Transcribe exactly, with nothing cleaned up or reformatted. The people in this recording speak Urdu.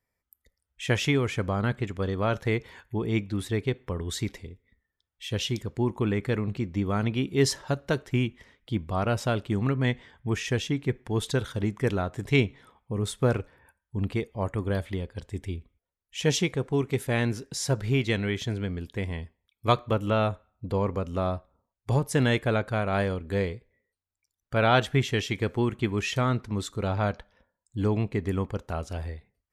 ششی اور شبانہ کے جو پریوار تھے وہ ایک دوسرے کے پڑوسی تھے۔ ششی کپور کو لے کر ان کی دیوانگی اس حد تک تھی کہ بارہ سال کی عمر میں وہ ششی کے پوسٹر خرید کر لاتی تھیں اور اس پر ان کے آٹوگراف لیا کرتی تھی۔ ششی کپور کے فینز سبھی جنریشنز میں ملتے ہیں۔ وقت بدلا، دور بدلا، بہت سے نئے کلاکار آئے اور گئے، پر آج بھی ششی کپور کی وہ شانت مسکراہٹ لوگوں کے دلوں پر تازہ ہے۔